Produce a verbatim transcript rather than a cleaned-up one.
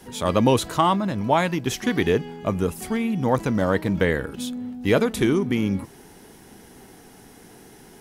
are the most common and widely distributed of the three North American bears, the other two being